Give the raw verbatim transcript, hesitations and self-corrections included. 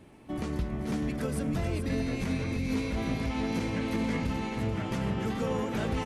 Because maybe